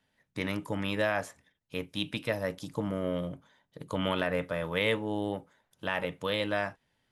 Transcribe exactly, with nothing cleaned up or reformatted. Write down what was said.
Tienen comidas eh, típicas de aquí como, eh, como la arepa de huevo, la arepuela.